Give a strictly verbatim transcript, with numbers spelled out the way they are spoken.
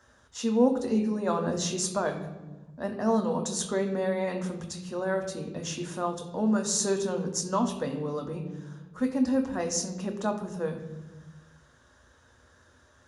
She walked eagerly on as she spoke, and Elinor, to screen Marianne from particularity, as she felt almost certain of its not being Willoughby, quickened her pace and kept up with her.